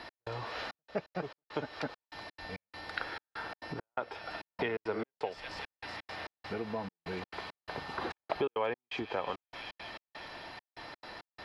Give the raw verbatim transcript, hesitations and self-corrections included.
That is a missile. Little bumblebee. Really, why didn't you shoot that one?